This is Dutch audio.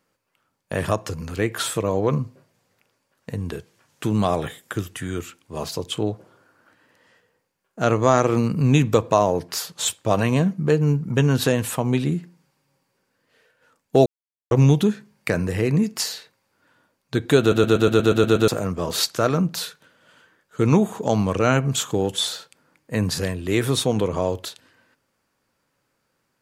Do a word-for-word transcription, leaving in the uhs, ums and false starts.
Hij had een reeks vrouwen, in de toenmalige cultuur was dat zo. Er waren niet bepaald spanningen binnen, binnen zijn familie. Ook armoede kende hij niet. De kudde de, de, de, de, de, de, de, en welstellend, genoeg om ruimschoots in zijn levensonderhoud